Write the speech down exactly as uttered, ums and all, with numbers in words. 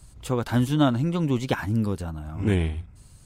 저가 단순한 행정 조직이 아닌 거잖아요. 네.